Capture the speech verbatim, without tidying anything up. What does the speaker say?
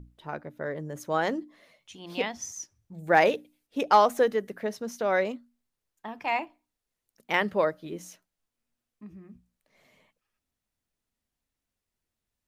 cinematographer in this one. Genius. He, right. He also did The Christmas Story. Okay. And Porky's. Mm-hmm.